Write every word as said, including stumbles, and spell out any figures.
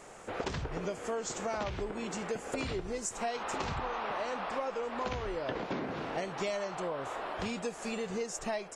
In the first round, Luigi defeated his tag team partner and brother Mario. And Ganondorf, he defeated his tag